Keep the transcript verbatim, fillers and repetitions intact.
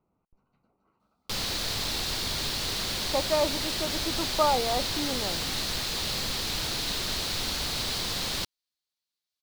Какая же ты все-таки тупая, Афина!